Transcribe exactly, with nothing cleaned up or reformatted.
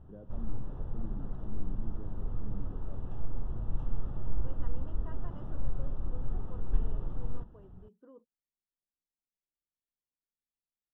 crea también una gasolina muy, muy buena para la economía local. Pues a mí me encantan esos ecoturistas porque uno pues disfruta